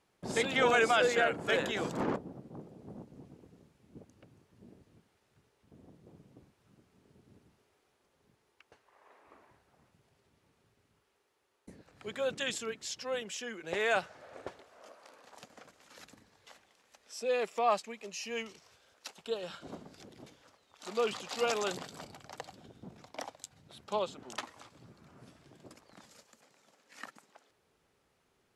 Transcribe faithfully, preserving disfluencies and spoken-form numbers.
Thank you very much, sir. Thank you. We're going to do some extreme shooting here. See how fast we can shoot to get the most adrenaline as possible.